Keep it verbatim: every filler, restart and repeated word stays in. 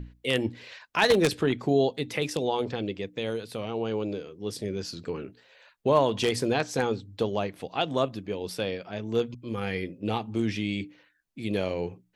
And I think that's pretty cool. It takes a long time to get there. So I don't want anyone to, listening to this is going, well, Jason, that sounds delightful. I'd love to be able to say I lived my not bougie, you know,